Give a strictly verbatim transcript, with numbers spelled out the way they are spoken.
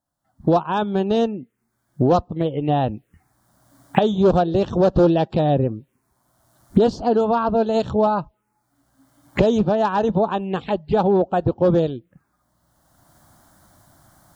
وأمن واطمئنان. أيها الإخوة الأكارم، يسأل بعض الإخوة كيف يعرف أن حجه قد قبل؟